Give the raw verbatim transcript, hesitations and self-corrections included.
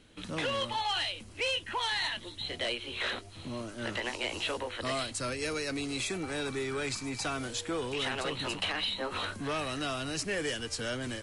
Oh, Schoolboy! V-class! Oopsie daisy. Right, yeah. I better not get in trouble for this. Alright, so, yeah, well, I mean, you shouldn't really be wasting your time at school. Trying to win some cash, though. Well, I know, and it's near the end of term, isn't it?